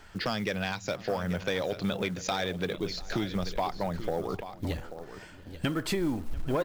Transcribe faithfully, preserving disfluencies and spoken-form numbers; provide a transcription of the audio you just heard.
try and get an asset for him if they ultimately decided that it was Kuzma's spot going forward. Yeah. Number two, what